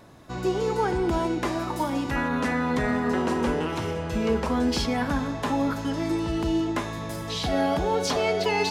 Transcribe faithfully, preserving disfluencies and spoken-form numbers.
你温暖的怀抱，月光下我和你手牵着手。